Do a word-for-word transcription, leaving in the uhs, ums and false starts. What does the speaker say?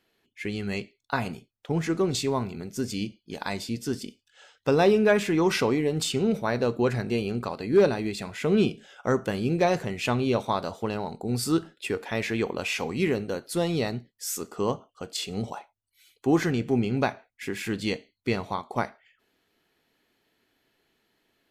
是因为爱你，同时更希望你们自己也爱惜自己。本来应该是有手艺人情怀的国产电影搞得越来越像生意，而本应该很商业化的互联网公司却开始有了手艺人的钻研、死磕和情怀。不是你不明白，是世界变化快。